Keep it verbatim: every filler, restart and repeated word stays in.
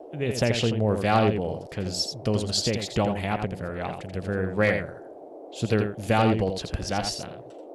it's actually more valuable because those mistakes don't happen very often. They're very rare. So they're valuable to possess them.